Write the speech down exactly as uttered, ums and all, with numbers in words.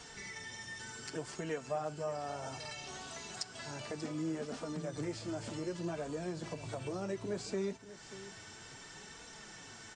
eu fui levado à, à academia da família Griffith, na Figueiredo Magalhães, em Copacabana, e comecei